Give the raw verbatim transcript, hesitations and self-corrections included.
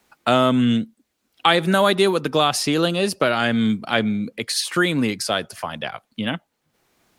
Um, I have no idea what the glass ceiling is, but I'm I'm extremely excited to find out. You know.